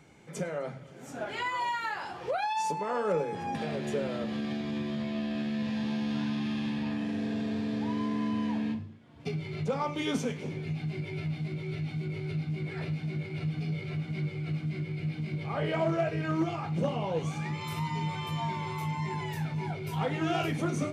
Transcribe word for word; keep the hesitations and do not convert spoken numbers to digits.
Tara. Yeah! Woo! Smurly. And, uh, Dom Music. Are y'all ready to rock, Pauls? Are you ready for some